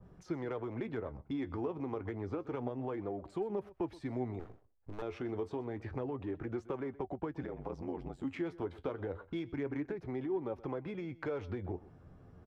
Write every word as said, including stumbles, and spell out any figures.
мировым лидером и главным организатором онлайн-аукционов по всему миру. Наша инновационная технология предоставляет покупателям возможность участвовать в торгах и приобретать миллионы автомобилей каждый год.